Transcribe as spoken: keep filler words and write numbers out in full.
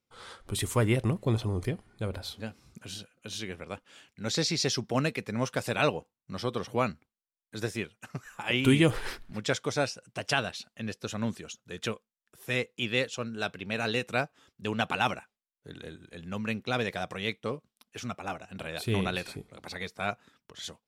Pues si fue ayer, ¿no? Cuando se anunció, ya verás. Ya, eso, eso sí que es verdad. No sé si se supone que tenemos que hacer algo nosotros, Juan. Es decir, hay ¿Tú y yo? muchas cosas tachadas en estos anuncios. De hecho, C y D son la primera letra de una palabra. El, el, el nombre en clave de cada proyecto es una palabra, en realidad, sí, no una letra. Sí. Lo que pasa es que está, pues eso,